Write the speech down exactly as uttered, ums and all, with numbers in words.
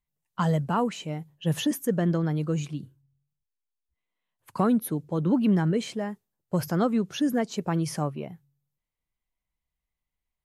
ale bał się, że wszyscy będą na niego źli. W końcu, po długim namyśle, postanowił przyznać się pani sowie.